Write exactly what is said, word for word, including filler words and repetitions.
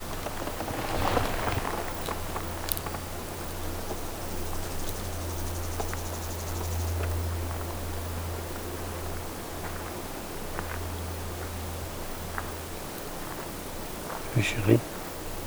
Chérie.